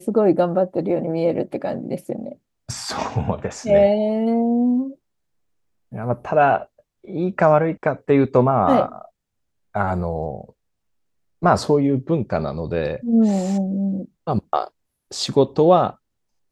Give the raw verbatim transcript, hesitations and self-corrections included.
すごい頑張ってるように見えるって感じですよね。そうですへね。え。いやまあただ、いいか悪いかっていうと、はい。まあ、あの、まあそういう文化なので、うんうんうん。まあまあ、仕事は